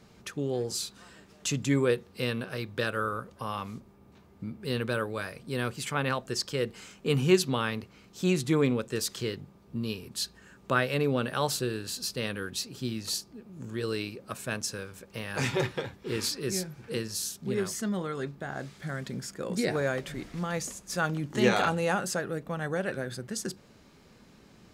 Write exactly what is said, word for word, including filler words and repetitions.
tools to do it in a better um, in a better way. You know, he's trying to help this kid. In his mind, he's doing what this kid needs. By anyone else's standards, he's really offensive and is is yeah. is you we know. have similarly bad parenting skills. Yeah. The way I treat my son, you'd think yeah. on the outside, like when I read it, I said, "This is